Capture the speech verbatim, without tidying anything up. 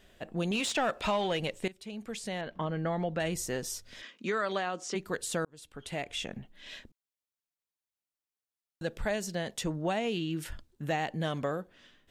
When you start polling at fifteen percent on a normal basis, you're allowed Secret Service protection. The president to waive that number